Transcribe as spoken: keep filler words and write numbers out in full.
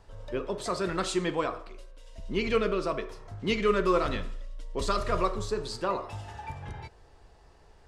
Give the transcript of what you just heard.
byl obsazen našimi vojáky. Nikdo nebyl zabit, nikdo nebyl raněn. Posádka vlaku se vzdala.